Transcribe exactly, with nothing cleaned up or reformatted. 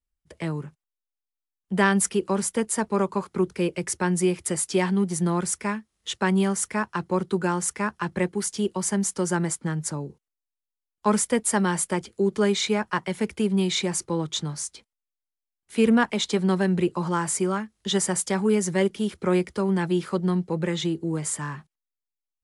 eur. Dánsky Ørsted sa po rokoch prudkej expanzie chce stiahnuť z Nórska, Španielska a Portugalska a prepustí osemsto zamestnancov. Ørsted sa má stať útlejšia a efektívnejšia spoločnosť. Firma ešte v novembri ohlásila, že sa sťahuje z veľkých projektov na východnom pobreží ú es á.